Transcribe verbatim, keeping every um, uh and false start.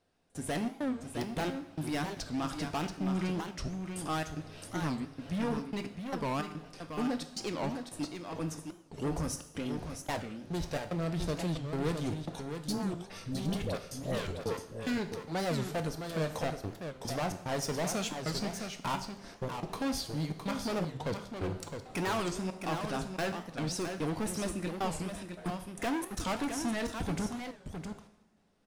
Sendung, dann haben wir handgemachte Bandnudeln, Tubenfrei, dann haben wir Bio-Nick, Bierborn und natürlich eben auch unsere Rohkostpläne. Nicht davon habe ich natürlich Radio. Naja, sofort das manchmal kochen. Heiße Wasser schmeißen, Rohkost, wie macht man Rohkost? Genau, das haben wir auch gedacht. Da habe ich so die Rohkostmessen gelaufen. Ganz traditionelles Produkt.